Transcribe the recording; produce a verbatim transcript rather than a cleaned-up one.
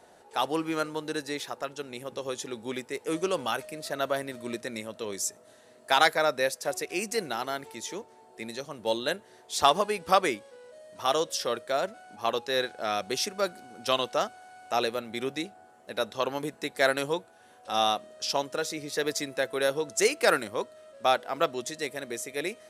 কাবুল বিমানবন্দরে যে সাত আটজন নিহত হয়েছিল গুলিতে, ওইগুলো মার্কিন সেনাবাহিনীর গুলিতে নিহত হয়েছে। কারা কারা দেশ ছাড়ছে, এই যে নানান কিছু তিনি যখন বললেন, স্বাভাবিকভাবেই ভারত সরকার, ভারতের বেশিরভাগ জনতা তালেবান বিরোধী। এটা ধর্মভিত্তিক কারণে হোক, সন্ত্রাসী হিসেবে চিন্তা করে হোক, যেই কারণে হোক, বাট আমরা বুঝি যে এখানে বেসিক্যালি